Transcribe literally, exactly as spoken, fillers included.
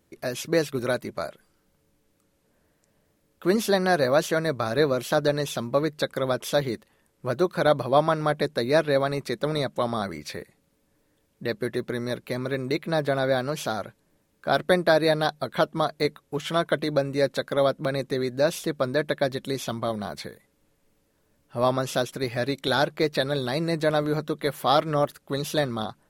SBS Gujarati પર. ક્વીન્સલેન્ડના રહેવાસીઓને ભારે વરસાદ અને સંભવિત ચક્રવાત સહિત વધુ ખરાબ હવામાન માટે તૈયાર રહેવાની ચેતવણી આપવામાં આવી છે. ડેપ્યુટી પ્રીમિયર કેમરન ડિકના જણાવ્યા અનુસાર કાર્પેન્ટારિયાના અખાતમાં એક ઉષ્ણકટિબંધીય ચક્રવાત બને તેવી દસથી પંદર ટકા જેટલી સંભાવના છે. હવામાનશાસ્ત્રી હેરી ક્લાર્કે ચેનલ નાઇનને જણાવ્યું હતું કે ફાર નોર્થ ક્વીન્સલેન્ડમાં